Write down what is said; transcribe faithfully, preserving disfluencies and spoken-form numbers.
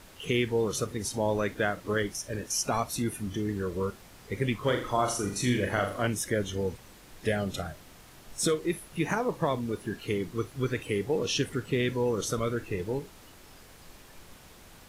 cable or something small like that breaks and it stops you from doing your work, it can be quite costly too to have unscheduled downtime. So if you have a problem with your cable, with, with a cable, a shifter cable or some other cable,